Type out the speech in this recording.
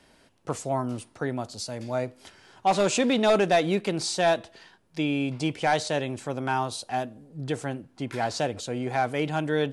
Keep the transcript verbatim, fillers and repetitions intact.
performs pretty much the same way. Also, it should be noted that you can set the D P I settings for the mouse at different D P I settings. So you have eight hundred,